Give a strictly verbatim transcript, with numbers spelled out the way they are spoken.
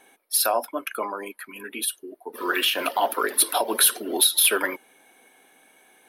South Montgomery Community School Corporation operates public schools serving